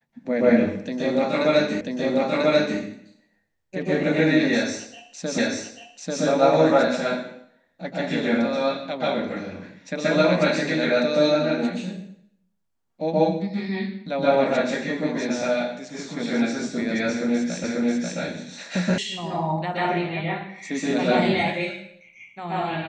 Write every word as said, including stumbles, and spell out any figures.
Bueno, Bueno, tengo tengo otra otra para ti, para ti, tengo tengo otra otra para para ti. ti. ¿Qué ¿Qué preferirías? preferirías? ¿Ser, ser ¿Ser la la borracha borracha a a que que llore llore toda... toda... Ah, Ah, bueno, bueno, perdón. perdóname. ¿Ser la ¿Ser la borracha borracha que que llora llora toda toda la la noche? noche? ¿O Ujú. la la borracha borracha que que comienza comienza discusiones discusiones estúpidas estúpidas con con extraños? extraños, con extraños? No, la primera. Sí, sí, Sí, la primera. Imagínate. No, no, no.